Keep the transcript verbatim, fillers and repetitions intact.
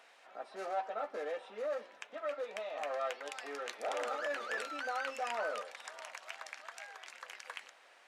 I see her walking up there. There she is. Give her a big hand. All right, let's hear it. one hundred eighty-nine dollars.